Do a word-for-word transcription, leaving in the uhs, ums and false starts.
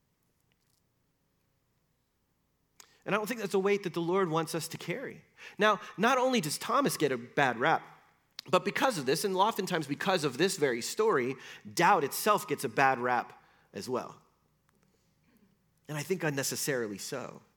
And I don't think that's a weight that the Lord wants us to carry. Now, not only does Thomas get a bad rap, but because of this, and oftentimes because of this very story, doubt itself gets a bad rap as well. And I think unnecessarily so.